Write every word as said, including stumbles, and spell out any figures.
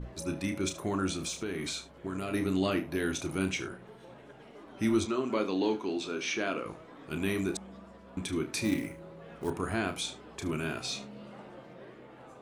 the deepest corners of space where not even light dares to venture. He was known by the locals as Shadow, a name that's to a T, or perhaps to an S.